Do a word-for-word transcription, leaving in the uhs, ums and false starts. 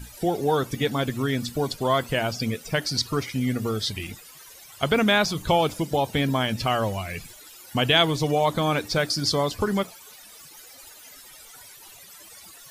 Fort Worth to get my degree in sports broadcasting at Texas Christian University. I've been a massive college football fan my entire life. My dad was a walk-on at Texas, so I was pretty much